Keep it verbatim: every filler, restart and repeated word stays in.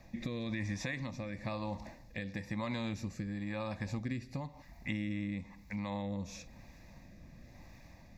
Benedicto dieciséis nos ha dejado el testimonio de su fidelidad a Jesucristo y nos